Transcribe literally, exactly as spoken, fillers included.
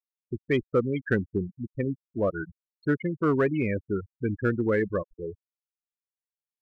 His face suddenly crimsoned. McKinney spluttered, searching for a ready answer, then turned away abruptly.